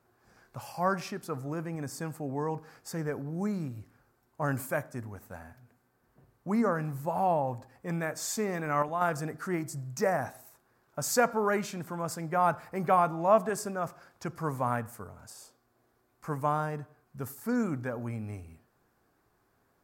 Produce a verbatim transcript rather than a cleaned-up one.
The hardships of living in a sinful world say that we are infected with that. We are involved in that sin in our lives, and it creates death, a separation from us and God. And God loved us enough to provide for us, provide the food that we need.